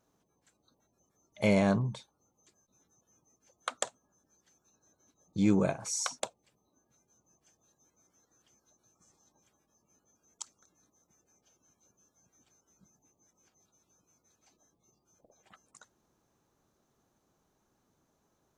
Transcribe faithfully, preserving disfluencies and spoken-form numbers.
and U S.